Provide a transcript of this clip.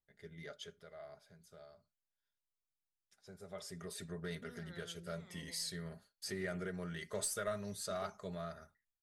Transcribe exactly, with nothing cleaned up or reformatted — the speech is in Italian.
che lì accetterà senza, senza farsi grossi problemi perché gli Ah, piace bene. tantissimo. Sì, andremo lì. Costeranno un sacco, ma